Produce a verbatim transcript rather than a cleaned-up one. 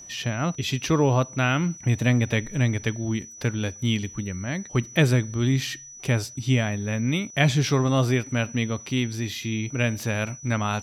shell, és itt sorolhatnám, itt rengeteg, rengeteg új terület nyílik ugye meg, hogy ezekből is kezd hiány lenni. Elsősorban azért, mert még a képzési rendszer nem állt